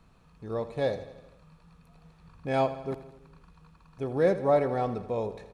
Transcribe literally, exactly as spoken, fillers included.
you're okay. Now, the, the red right around the boat